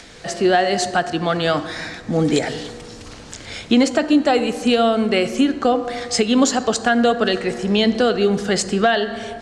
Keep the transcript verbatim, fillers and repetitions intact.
Las ciudades patrimonio mundial. Y en esta quinta edición de Circo seguimos apostando por el crecimiento de un festival